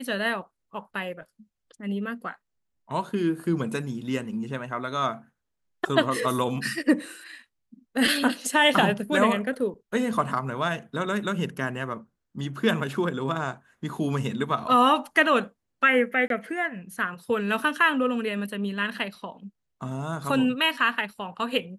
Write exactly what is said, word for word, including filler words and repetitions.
ที่จะได้ออกออกไปแบบอันนี้มากกว่า อ๋อคือคือเหมือนจะหนีเรียนอย่างนี้ใช่ไหมครับแล้วก็สรุปเราเราล้ม ใช่เอ้าค่ะจะพูแล้วดอย่างนั้นก็ถูกเอ้ยขอถามหน่อยว่าแล้วแล้วแล้วเหตุการณ์เนี้ยแบบมีเพื่อนมาช่วยหรือว่ามีครูมาเห็นหรือเปล่าอ๋อกระโดดไปไปกับเพื่อนสามคนแล้วข้างๆรั้วโรงเรียนมันจะมีร้านขายของอ่าคคนรับผมแม่ค้าขายของเขาเห็น